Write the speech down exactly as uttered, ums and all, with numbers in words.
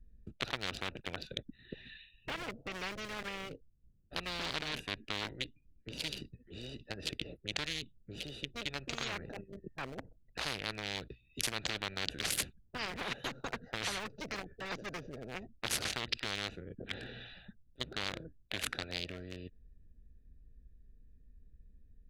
ずっとカメラ触ってましたね。多分、これ何がね、あの、あれですね、えっと、み、ミシシ、ミシ、何でしたっけ緑、ミシシッピなんとかね。はい、あの、一番定番のやつです。はいはい。あの、大きくなったやつですよね。あ、そう、大きくなりますね。とかですかね、いろいろ。